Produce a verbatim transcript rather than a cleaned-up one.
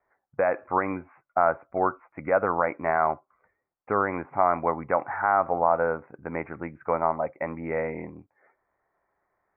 that brings uh, sports together right now during this time where we don't have a lot of the major leagues going on like N B A and